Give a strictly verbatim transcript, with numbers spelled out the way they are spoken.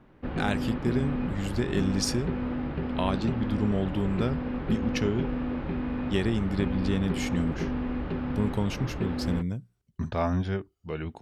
erkeklerin yüzde ellisi acil bir durum olduğunda bir uçağı yere indirebileceğini düşünüyormuş. Bunu konuşmuş muyduk seninle? Daha önce böyle bir